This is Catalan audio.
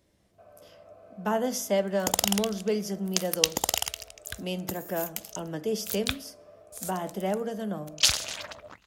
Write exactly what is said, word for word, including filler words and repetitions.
Va decebre molts vells admiradors, mentre que, al mateix temps, va atreure de nous.